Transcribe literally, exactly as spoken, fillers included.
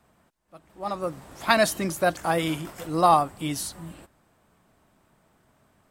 But one of the finest things that I love is